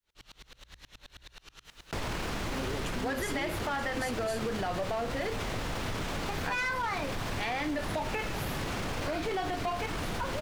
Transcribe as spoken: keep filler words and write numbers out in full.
What's the best part that my girl would love about it? The flowers. And the pockets. Don't you love the pockets?